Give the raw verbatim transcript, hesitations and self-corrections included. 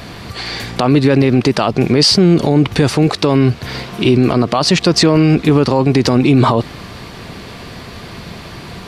Damit werden eben die Daten gemessen und per Funk dann eben an eine Basisstation übertragen, die dann im Haus